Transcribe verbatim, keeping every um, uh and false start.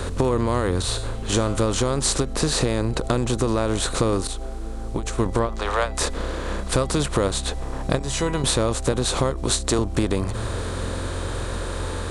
Poor Marius. Jean Valjean slipped his hand under the latter's clothes, which were broadly rent, felt his breast, and assured himself that his heart was still beating.